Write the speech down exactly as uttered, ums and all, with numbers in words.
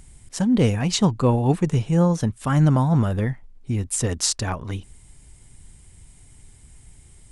"Some day I shall go over the hills and find them all, Mother," he had said stoutly.